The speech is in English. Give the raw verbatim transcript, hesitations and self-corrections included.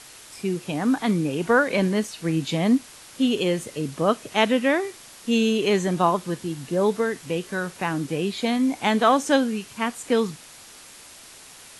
to him, a neighbor in this region. He is a book editor. He is involved with the Gilbert Baker Foundation and also the Catskills